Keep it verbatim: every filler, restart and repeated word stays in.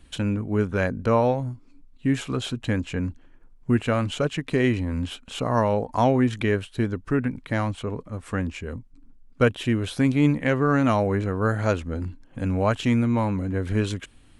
with that dull, useless attention which on such occasions sorrow always gives to the prudent counsel of friendship. But she was thinking ever and always of her husband, and watching the moment of his